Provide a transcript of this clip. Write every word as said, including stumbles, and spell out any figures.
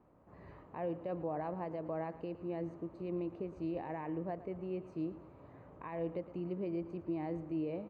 আর ওইটা বড়া ভাজা, বড়াকে পেঁয়াজ কুচিয়ে মেখেছি আর আলু ভাতে দিয়েছি। আর ওইটা তিল ভেজেছি পেঁয়াজ দিয়ে।